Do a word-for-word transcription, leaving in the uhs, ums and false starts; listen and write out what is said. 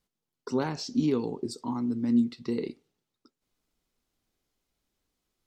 Glass eel is on the menu today.